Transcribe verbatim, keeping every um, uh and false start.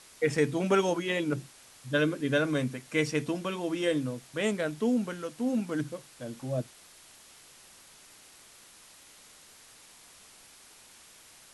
que se tumbe el gobierno, literal- literalmente, que se tumbe el gobierno, vengan, túmbenlo, túmbenlo, tal cual.